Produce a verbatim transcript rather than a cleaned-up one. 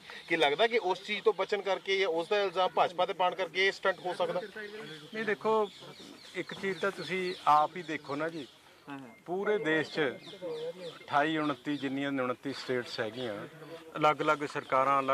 ਕਿ ਲੱਗਦਾ ਕਿ ਉਸ ਚੀਜ਼ ਤੋਂ ਬਚਣ ਕਰਕੇ ਜਾਂ ਉਸ ਦਾ ਇਲਜ਼ਾਮ ਭਾਜਪਾ ਤੇ ਪਾਉਣ ਕਰਕੇ ਇਹ ਸਟੰਟ ਹੋ ਸਕਦਾ? ਨਹੀਂ ਦੇਖੋ, ਇੱਕ ਚੀਜ਼ ਤਾਂ ਤੁਸੀਂ ਆਪ ਹੀ ਦੇਖੋ ਨਾ ਜੀ, ਪੂਰੇ ਦੇਸ਼ 'ਚ ਅਠਾਈ ਉਨੱਤੀ ਜਿੰਨੀਆਂ ਉਨੱਤੀ ਸਟੇਟਸ ਹੈਗੀਆਂ, ਅਲੱਗ ਅਲੱਗ ਸਰਕਾਰਾਂ